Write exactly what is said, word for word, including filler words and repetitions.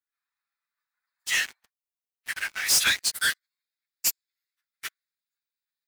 Yeah, give it a nice tight screw.